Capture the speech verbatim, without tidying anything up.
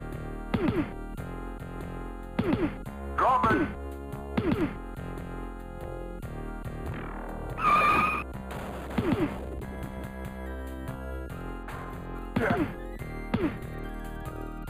Coming! Yeah.